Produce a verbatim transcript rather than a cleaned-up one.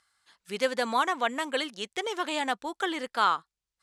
விதவிதமான வண்ணங்களில் இத்தனை வகையான பூக்கள் இருக்கா?